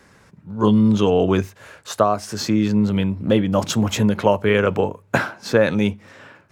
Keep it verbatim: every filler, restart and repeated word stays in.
runs or with starts to seasons. I mean, maybe not so much in the Klopp era, but certainly